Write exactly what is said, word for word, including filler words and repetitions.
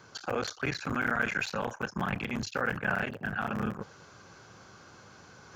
Host, please familiarize yourself with my Getting Started guide and how to move